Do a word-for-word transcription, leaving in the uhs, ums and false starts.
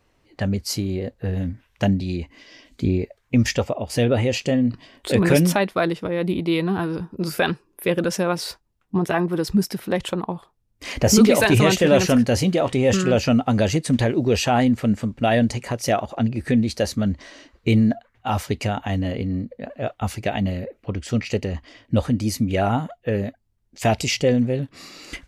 damit sie äh, dann die, die Impfstoffe auch selber herstellen äh, können. Zumindest zeitweilig war ja die Idee, ne? Also insofern wäre das ja was, wo man sagen würde, das müsste vielleicht schon auch Das sind, ja auch die Hersteller schon, das sind ja auch die Hersteller hm. schon engagiert. Zum Teil Uğur Şahin von, von BioNTech hat es ja auch angekündigt, dass man in Afrika eine, in Afrika eine Produktionsstätte noch in diesem Jahr äh, fertigstellen will.